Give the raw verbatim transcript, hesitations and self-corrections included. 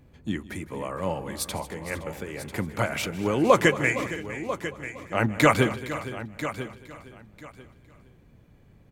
You people are always talking empathy and compassion. Well, look at me! Look at me! I'm gutted! I'm gutted! I'm gutted!